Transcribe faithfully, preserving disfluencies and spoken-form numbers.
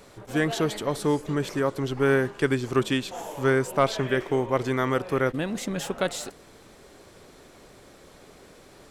Większość osób myśli o tym, żeby kiedyś wrócić w starszym wieku, bardziej na emeryturę. My musimy szukać